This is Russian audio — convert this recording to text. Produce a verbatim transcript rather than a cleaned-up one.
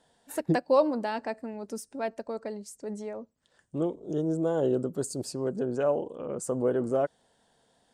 К такому, да, как им вот успевать такое количество дел? Ну, я не знаю, я, допустим, сегодня взял с собой рюкзак.